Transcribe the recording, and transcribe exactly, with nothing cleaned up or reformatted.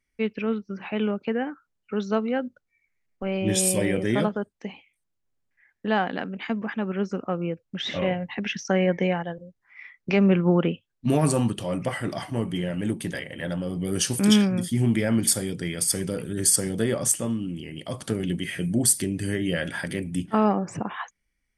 شوية رز حلوة كده، رز أبيض مش صيادية؟ وسلطة. لا لا، بنحبه احنا بالرز الأبيض، مش اه، بنحبش الصيادية على الجنب البوري. معظم بتوع البحر الأحمر بيعملوا كده يعني. أنا ما ما شفتش حد امم. فيهم بيعمل صيادية. الصيدا- الصيادية أصلا يعني أكتر اللي بيحبوه اسكندرية الحاجات دي. اه صح.